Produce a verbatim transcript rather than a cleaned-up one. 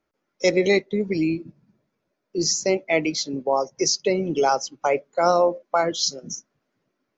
A relatively recent addition was stained glass by Karl Parsons.